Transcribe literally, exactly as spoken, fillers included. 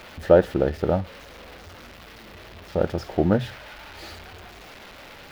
Flight vielleicht, oder? Das war etwas komisch.